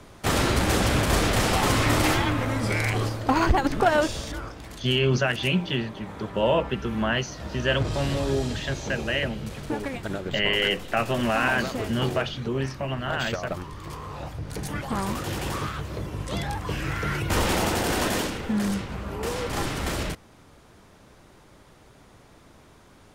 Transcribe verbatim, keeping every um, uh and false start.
Oh, that was close. Que os agentes do B O P e tudo mais fizeram como o chanceler, um, tipo, estavam é, lá nos bastidores falando, ah, isso aqui. Hum.